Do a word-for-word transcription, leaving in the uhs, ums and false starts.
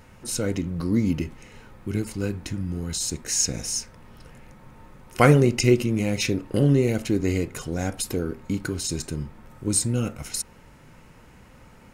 short-sighted greed would have led to more success. Finally, taking action only after they had collapsed their ecosystem was not a